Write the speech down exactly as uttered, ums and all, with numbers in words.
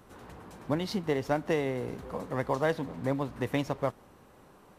Bueno, es interesante recordar eso. Vemos defensa